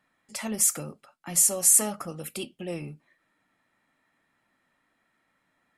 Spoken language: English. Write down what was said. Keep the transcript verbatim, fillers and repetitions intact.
the telescope, I saw a circle of deep blue.